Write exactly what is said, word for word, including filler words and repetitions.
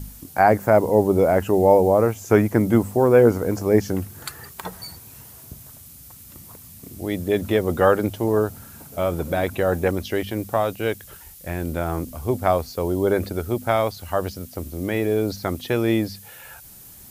ag fab over the actual wall of water. So you can do four layers of insulation. We did give a garden tour of the backyard demonstration project and um, a hoop house. So we went into the hoop house, harvested some tomatoes, some chilies.